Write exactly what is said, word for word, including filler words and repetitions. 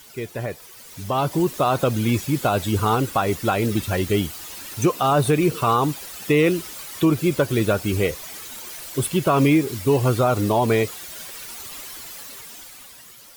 کے تحت باکو تا تبلیسی تا جیحان پائپ لائن بچھائی گئی جو آذری خام تیل ترکی تک لے جاتی ہے۔ اس کی تعمیر دو ہزار نو میں